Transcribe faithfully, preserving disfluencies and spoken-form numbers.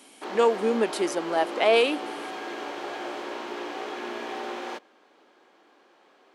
No rheumatism left, eh?